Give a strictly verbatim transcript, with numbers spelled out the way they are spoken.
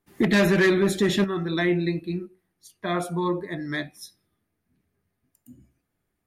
It has a railway station on the line linking Strasbourg and Metz.